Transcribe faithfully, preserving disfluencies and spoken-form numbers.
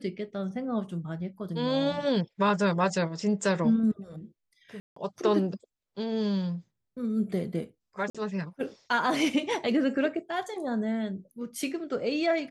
수도 있겠다는 생각을 좀 많이 했거든요. 음, 맞아요, 맞아요. 진짜로. 음, 그렇게, 어떤, 음, 음, 네네. 말씀하세요. 그, 아, 아니, 아니, 그래서 그렇게 따지면은, 뭐, 지금도 에이아이가